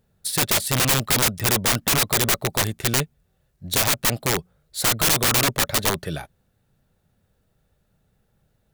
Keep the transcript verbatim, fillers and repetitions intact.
ସେ ଚାଷୀମାନଙ୍କ ମଧ୍ୟରେ ବଣ୍ଟନ କରିବାକୁ କହିଥିଲେ, ଯାହା ତାଙ୍କୁ ସାଗରଗଡ଼ରୁ ପଠାଯାଉଥିଲା।